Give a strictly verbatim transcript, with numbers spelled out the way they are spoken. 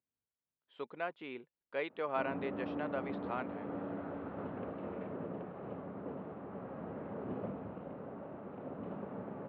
ਸੁਖਨਾ ਝੀਲ ਕਈ ਤਿਉਹਾਰਾਂ ਦੇ ਜਸ਼ਨਾਂ ਦਾ ਵੀ ਸਥਾਨ ਹੈ।